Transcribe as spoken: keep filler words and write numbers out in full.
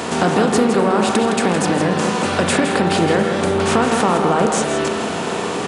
a built-in garage door transmitter, a trip computer, front fog lights,